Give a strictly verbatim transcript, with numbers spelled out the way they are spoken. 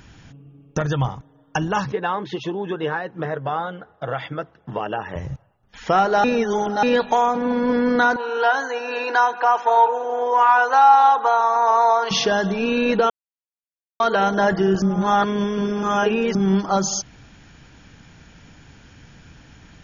तर्जमा, अल्लाह के नाम से शुरू जो निहायत मेहरबान रहमत वाला है।